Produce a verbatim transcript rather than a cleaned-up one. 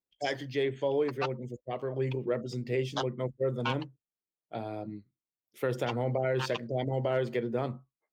Patrick J. Foley, if you're looking for proper legal representation, look no further than him. Um, first-time home buyers, second-time home buyers, get it done.